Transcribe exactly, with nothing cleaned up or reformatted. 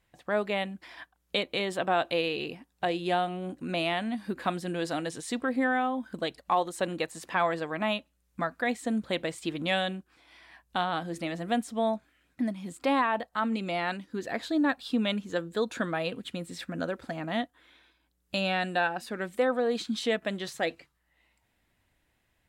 Rogen. It is about a a young man who comes into his own as a superhero, who like all of a sudden gets his powers overnight. Mark Grayson, played by Steven Yeun, uh, whose name is Invincible. And then his dad, Omni-Man, who's actually not human. He's a Viltrumite, which means he's from another planet. And uh, sort of their relationship and just like